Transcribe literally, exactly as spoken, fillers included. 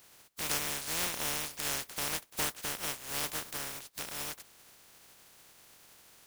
The museum owns the iconic portrait of Robert Burns, the actor.